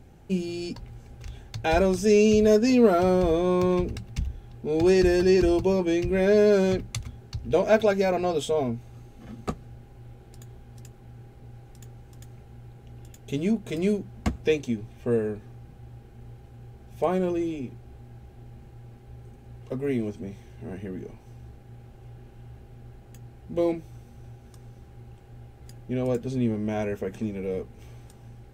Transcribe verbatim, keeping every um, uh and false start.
I don't see nothing wrong with a little bump and grind. Don't act like y'all don't know the song. Can you, can you, thank you for finally agreeing with me. All right, here we go. Boom. You know what? Doesn't even matter if I clean it up.